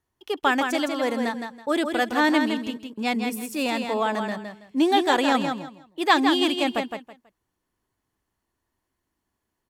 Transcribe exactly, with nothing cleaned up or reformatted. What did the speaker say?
എനിക്ക് പണച്ചെലവ് വരുന്ന ഒരു പ്രധാന മീറ്റിംഗ് ഞാൻ മിസ് ചെയ്യാൻ പോവാണെന്ന് നിങ്ങൾക്കറിയാമോ? ഇത് അംഗീകരിക്കാൻ പറ്റും.